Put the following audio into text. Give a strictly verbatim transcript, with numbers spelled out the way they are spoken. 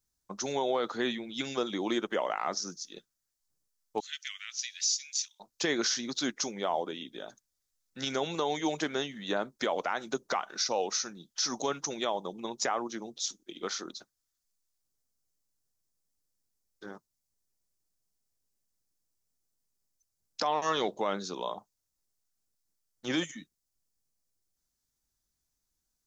中文我也可以用英文流利的表达自己，我可以表达自己的心情，这个是一个最重要的一点。你能不能用这门语言表达你的感受，是你至关重要，能不能加入这种组的一个事情。对，当然有关系了。你的语